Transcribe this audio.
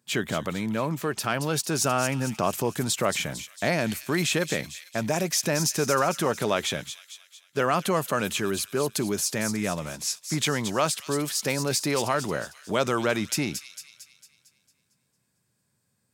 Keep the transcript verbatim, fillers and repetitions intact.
company known for timeless design and thoughtful construction and free shipping, and that extends to their outdoor collection. Their outdoor furniture is built to withstand the elements, featuring rust-proof stainless steel hardware, weather-ready teak,